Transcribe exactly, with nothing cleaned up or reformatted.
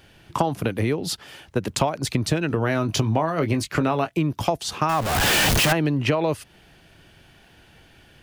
Confident Heels that the Titans can turn it around tomorrow against Cronulla in Coffs Harbour. Jamin Jolliffe